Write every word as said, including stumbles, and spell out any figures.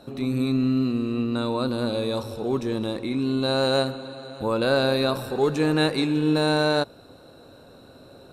ولا يخرجن إلا ولا يخرجن إلا